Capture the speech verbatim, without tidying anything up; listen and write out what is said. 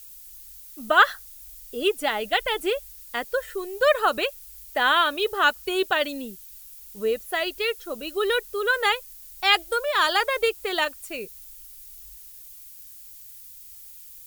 বাহ! এই জায়গাটা যে এত সুন্দর হবে তা আমি ভাবতেই পারিনি। ওয়েবসাইটের ছবিগুলোর তুলনায় একদমই আলাদা দেখতে লাগছে।